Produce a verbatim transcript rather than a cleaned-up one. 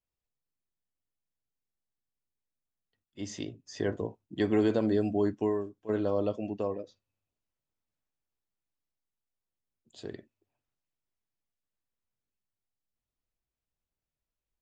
Y sí, cierto. Yo creo que también voy por, por el lado de las computadoras. Sí,